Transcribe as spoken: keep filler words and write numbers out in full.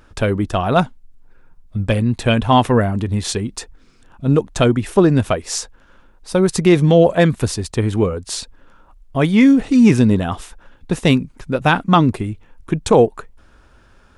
Toby Tyler. And Ben turned half around in his seat and looked Toby full in the face, so as to give more emphasis to his words. "Are you heathen enough to think that that monkey could talk?"